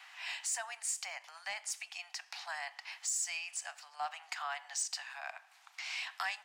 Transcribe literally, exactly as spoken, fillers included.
So instead, let's begin to plant seeds of loving kindness to her. I